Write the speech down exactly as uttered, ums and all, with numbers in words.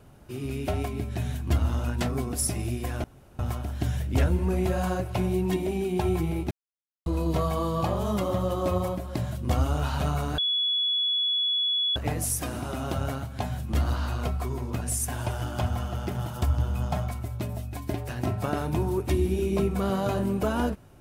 Manusia yang meyakini Allah Maha Esa, Maha Kuasa. Tanpamu iman bagi